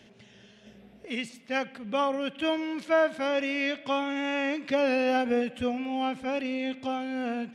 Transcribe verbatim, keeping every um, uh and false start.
استكبرتم ففريقا كذبتم وفريقا